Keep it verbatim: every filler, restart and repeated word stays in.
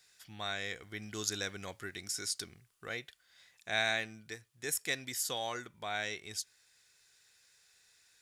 my Windows eleven operating system, right? And this can be solved by